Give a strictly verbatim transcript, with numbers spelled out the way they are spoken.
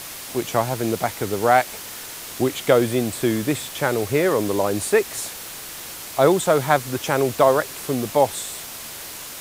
which I have in the back of the rack, which goes into this channel here on the Line six. I also have the channel direct from the Boss